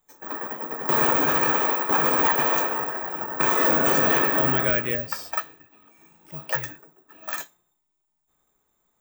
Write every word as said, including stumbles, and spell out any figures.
Oh my god, yes. Fuck yeah.